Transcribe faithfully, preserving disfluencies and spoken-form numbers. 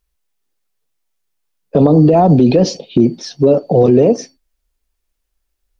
Among their biggest hits were Always...